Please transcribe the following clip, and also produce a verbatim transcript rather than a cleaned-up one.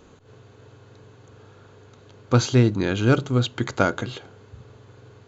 последняя жертва спектакль